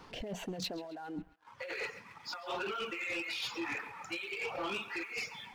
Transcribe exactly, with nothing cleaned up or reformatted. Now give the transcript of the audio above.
Kesme çamolan. Evet, saldırının derinleştiği, değil, ekonomik kriz